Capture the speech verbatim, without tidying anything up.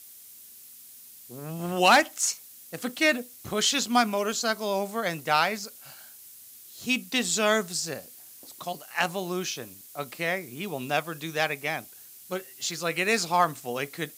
What? If a kid pushes my motorcycle over and dies, he deserves it. It's called evolution, okay? He will never do that again. But she's like, it is harmful. It could